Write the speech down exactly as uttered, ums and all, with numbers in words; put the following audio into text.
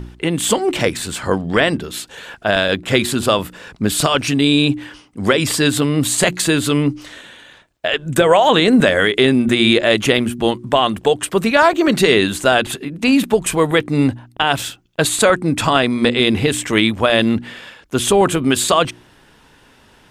in some cases, horrendous uh, cases of misogyny, racism, sexism. Uh, they're all in there in the uh, James Bond books. But the argument is that these books were written at a certain time in history when the sort of misogyny